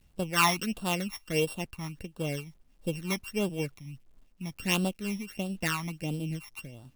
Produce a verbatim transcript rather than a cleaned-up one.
The wide and Colin's face had turned to gray. His lips were working. Mechanically he sank down again in his chair.